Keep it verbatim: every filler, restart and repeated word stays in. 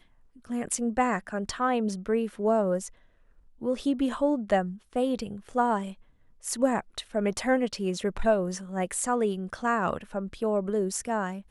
glancing back on time's brief woes, will he behold them fading fly, swept from eternity's repose like sullying cloud from pure blue sky?